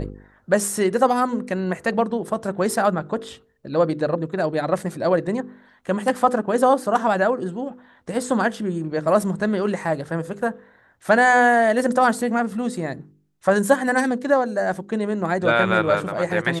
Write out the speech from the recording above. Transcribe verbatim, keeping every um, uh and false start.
بس ده طبعا كان محتاج برضو فتره كويسه اقعد مع الكوتش اللي هو بيدربني وكده او بيعرفني في الاول الدنيا. كان محتاج فتره كويسه. هو الصراحه بعد اول اسبوع تحسه ما عادش بي- بي- خلاص مهتم يقول لي حاجه، فاهم الفكره؟ فانا لازم طبعا اشترك معاه بفلوس يعني. فتنصحني ان انا اعمل كده ولا افكني منه عادي لا لا واكمل لا لا، واشوف ما اي حاجه تعملش